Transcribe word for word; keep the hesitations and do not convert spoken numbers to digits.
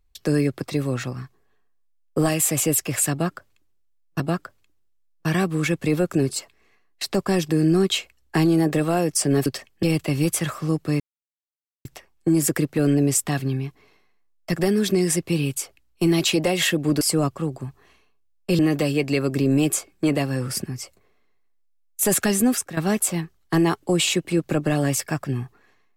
Что ее потревожило? Лай соседских собак? Собак? Пора бы уже привыкнуть, что каждую ночь они надрываются на тут, и это ветер хлопает незакрепленными ставнями. Тогда нужно их запереть, иначе и дальше будут всю округу. Или надоедливо греметь, не давая уснуть. Соскользнув с кровати, она ощупью пробралась к окну.